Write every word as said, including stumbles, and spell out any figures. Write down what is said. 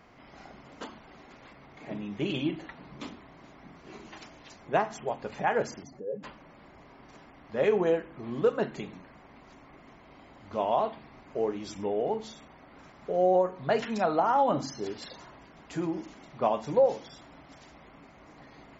And indeed, that's what the Pharisees did. They were limiting God or His laws, or making allowances to God's laws.